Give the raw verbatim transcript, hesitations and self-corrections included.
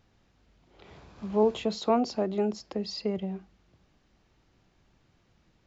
волчье солнце одиннадцатая серия